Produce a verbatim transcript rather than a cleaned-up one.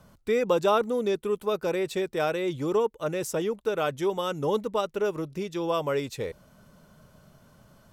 તે બજારનું નેતૃત્વ કરે છે ત્યારે યુરોપ અને સંયુક્ત રાજ્યોમાં નોંધપાત્ર વૃદ્ધિ જોવા મળી છે.